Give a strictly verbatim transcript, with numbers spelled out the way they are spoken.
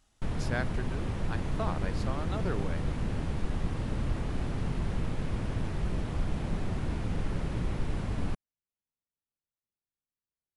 This afternoon, I thought I saw another way.